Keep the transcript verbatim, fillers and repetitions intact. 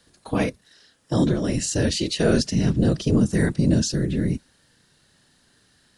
quite elderly, so she chose to have no chemotherapy, no surgery.